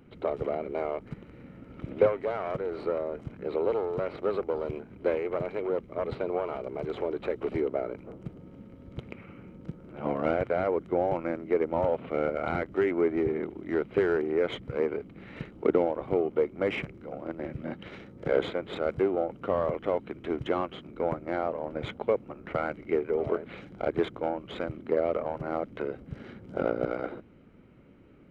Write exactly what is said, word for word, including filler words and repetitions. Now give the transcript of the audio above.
to talk about it now. Bill Goud is uh, is a little less visible than Dave, but I think we ought to send one of them. I just wanted to check with you about it. All right, I would go on and get him off. Uh, I agree with you, your theory yesterday that we don't want a whole big mission going. And uh, uh, since I do want Carl talking to Johnson going out on this equipment, trying to get it over, right. I just go on and send Goud on out to... Uh,